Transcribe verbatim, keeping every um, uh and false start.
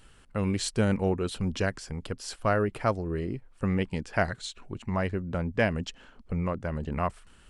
Only stern orders from Jackson kept his fiery cavalry from making attacks which might have done damage, but not damage enough.